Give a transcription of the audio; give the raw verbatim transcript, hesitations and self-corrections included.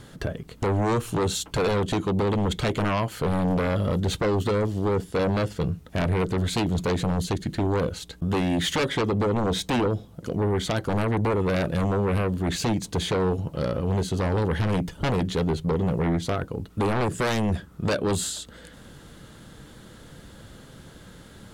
take. The roof was to the El Chico building was taken off and uh, disposed of with uh, Methvin out here at the receiving station on sixty-two West. The structure of the building was steel. We're recycling every bit of that, and we'll have receipts to show uh, when this is all over how many tonnage of this building that we recycled. The only thing that was